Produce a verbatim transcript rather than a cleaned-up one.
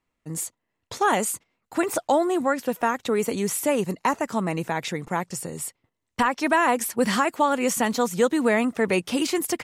Plus, Quince only works with factories that use safe and ethical manufacturing practices. Pack your bags with high-quality essentials you'll be wearing for vacations to